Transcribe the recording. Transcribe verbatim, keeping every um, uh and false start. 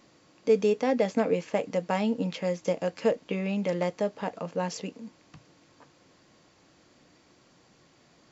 the data does not reflect the buying interest that occurred during the latter part of last week